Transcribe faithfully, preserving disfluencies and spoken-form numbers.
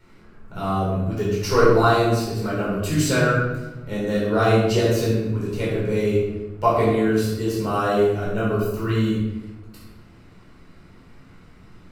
Um, with the Detroit Lions is my number two center. And then Ryan Jensen with the Tampa Bay Buccaneers is my uh, number three